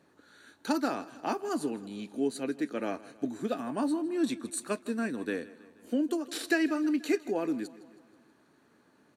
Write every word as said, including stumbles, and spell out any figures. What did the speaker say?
ただ Amazon に移行されてから僕普段 Amazon Music 使ってないので本当は聞きたい番組結構あるんです。